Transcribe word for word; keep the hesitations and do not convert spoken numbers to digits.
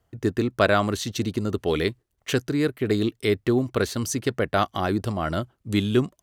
സാഹിത്യത്തിൽ പരാമർശിച്ചിരിക്കുന്നതുപോലെ, ക്ഷത്രിയർക്കിടയിൽ ഏറ്റവും പ്രശംസിക്കപ്പെട്ട ആയുധമാണ് വില്ലും